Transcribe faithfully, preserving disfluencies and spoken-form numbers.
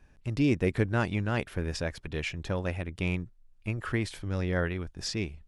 Indeed, they could not unite for this expedition till they had gained increased familiarity with the sea.